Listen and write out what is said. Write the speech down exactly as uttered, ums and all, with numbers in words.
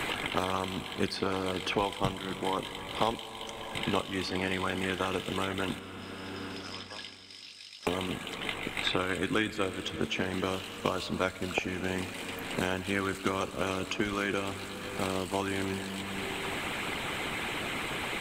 Um, it's a twelve hundred watt pump, not using anywhere near that at the moment. Um, so it leads over to the chamber by some vacuum tubing, and here we've got a two litre uh, volume